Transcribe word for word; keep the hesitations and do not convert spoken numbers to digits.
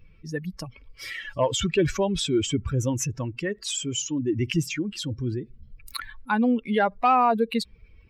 les habitants. Alors, sous quelle forme se, se présente cette enquête ? Ce sont des, des questions qui sont posées ? Ah non, il n'y a pas de questions.